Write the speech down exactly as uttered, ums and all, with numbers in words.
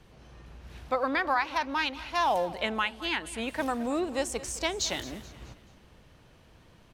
But remember, I have mine held in my hand, so you can remove this extension